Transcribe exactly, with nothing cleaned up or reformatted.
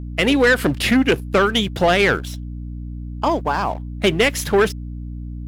Anywhere from two to thirty players. Oh, wow. Hey, next horse